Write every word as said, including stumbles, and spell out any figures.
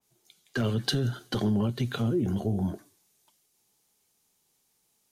d'Arte Dramatica in Rom.